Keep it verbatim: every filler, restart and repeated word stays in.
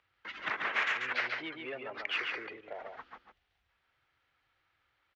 Найди Веном четыре ка.